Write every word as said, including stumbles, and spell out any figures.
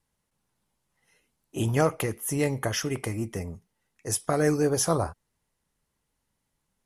Inork ez zien kasurik egiten, ez baleude bezala?